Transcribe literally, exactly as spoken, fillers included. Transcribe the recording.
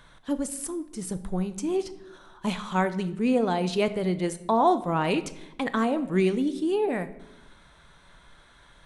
I was so disappointed. I hardly realize yet that it is all right, and I am really here.